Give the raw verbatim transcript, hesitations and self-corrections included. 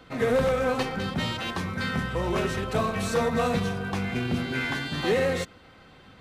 Girl, oh well she talks so much. Yes.